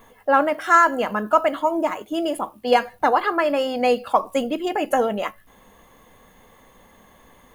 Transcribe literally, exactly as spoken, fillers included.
แล้วในภาพเนี่ยมันก็เป็นห้องใหญ่ที่มีสองเตียงแต่ว่าทำไมในในของจริงที่พี่ไปเจอเนี่ย